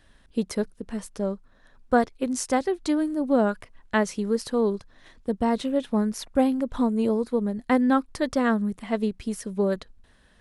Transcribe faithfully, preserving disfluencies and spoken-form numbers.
He took the pestle, but instead of doing the work as he was told, the badger at once sprang upon the old woman and knocked her down with the heavy piece of wood.